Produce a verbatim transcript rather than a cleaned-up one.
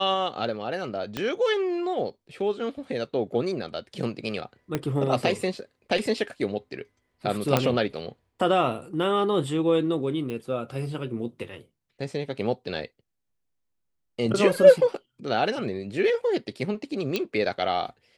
ああ、でもあれなんだ。じゅうごえんの標準歩兵だとごにんなんだって、基本的には。まあ基本は対戦車、対戦車火器を持ってる。あの、多少なりとも。ただ、長のじゅうごえんのごにんのやつは対戦車火器持ってない。対戦車火器持ってない。え、じゅうえん、ただあれなんだよね。じゅうえん歩兵って基本的に民兵だから、